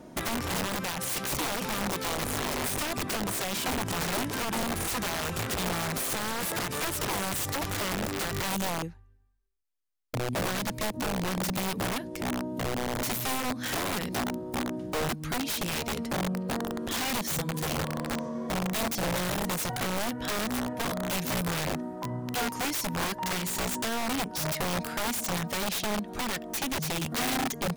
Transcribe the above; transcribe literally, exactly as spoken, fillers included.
At about sixty-eight languages. Start the conversation with your new audience today. Email sales at s k s dot com dot a u. Why do people want to be at work? To feel heard, appreciated, part of something, and to know there's a career path for everyone. Inclusive workplaces are linked to increased innovation, productivity, and